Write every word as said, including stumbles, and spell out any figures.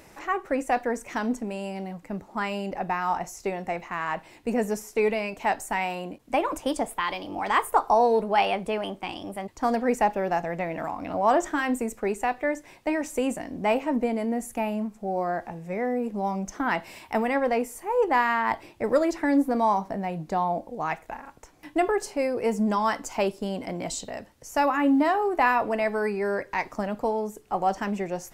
I've had preceptors come to me and have complained about a student they've had because the student kept saying, they don't teach us that anymore. That's the old way of doing things, and telling the preceptor that they're doing it wrong. And a lot of times these preceptors, they are seasoned. They have been in this game for a very long time. And whenever they say that, it really turns them off and they don't like that. Number two is not taking initiative. So I know that whenever you're at clinicals, a lot of times you're just